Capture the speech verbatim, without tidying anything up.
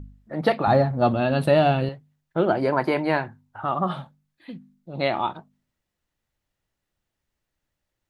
Anh check lại nha, rồi anh sẽ ờ, hướng lại dẫn lại cho em nha. Đó. Nghe ạ.